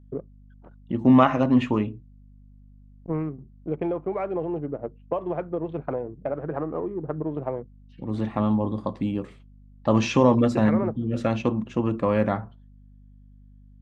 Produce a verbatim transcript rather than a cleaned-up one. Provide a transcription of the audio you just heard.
يكون معاه حاجات مشويه. امم لكن لو في يوم عادي ما اظنش بيبقى حلو. برضه بحب الرز الحمام، يعني انا بحب الحمام قوي وبحب الرز الحمام. رز الحمام برضه خطير. طب الشرب مثلا، الحمام انا مثلا شرب شرب الكوارع.